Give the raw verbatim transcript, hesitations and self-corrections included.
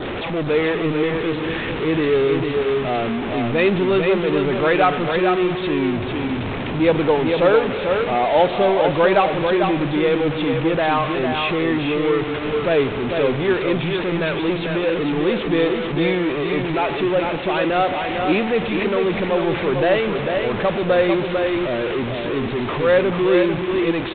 there in Memphis. It is um, evangelism. It is a great opportunity to be able to go and serve. Uh, also, a great opportunity to be able to get out and share your faith. And so, if you're interested in that least bit, in the least bit, you, it's not too late to sign up. Even if you can only come over for a day or a couple days, uh, it's, it's incredibly inexpensive.